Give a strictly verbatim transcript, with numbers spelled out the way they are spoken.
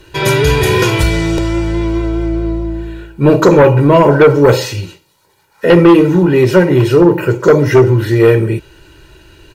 Mon commandement, le voici: aimez-vous les uns les autres comme je vous ai aimés.